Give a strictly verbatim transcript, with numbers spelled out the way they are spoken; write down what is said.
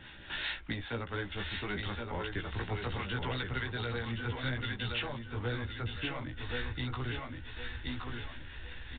Ministero per le infrastrutture e i trasporti. La proposta progettuale prevede la realizzazione di diciotto vere stazioni in corrispondenza